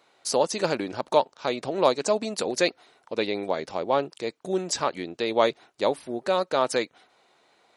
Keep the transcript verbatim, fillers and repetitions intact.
所指嘅係聯合國系統內嘅周邊組織。我哋認為台灣嘅觀察員地位有附加價值。